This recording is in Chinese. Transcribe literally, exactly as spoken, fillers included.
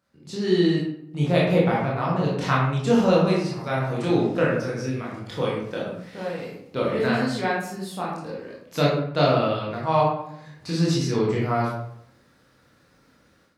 就是你可以配白饭，然后那个汤你就喝会想再喝，就我个人真的是蛮推的。对对，那是喜欢吃酸的人。真的，然后就是其实我觉得它